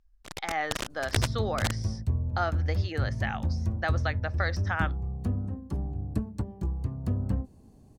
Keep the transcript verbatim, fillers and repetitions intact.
as the source of the HeLa cells. That was like the first time